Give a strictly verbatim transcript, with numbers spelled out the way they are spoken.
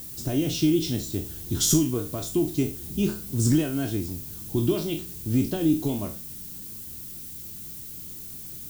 Настоящие личности, их судьбы, поступки, их взгляды на жизнь. Художник Виталий Комар.